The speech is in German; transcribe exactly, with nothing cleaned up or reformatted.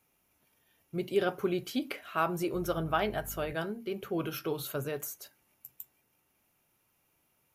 Mit ihrer Politik haben sie unseren Weinerzeugern den Todesstoß versetzt.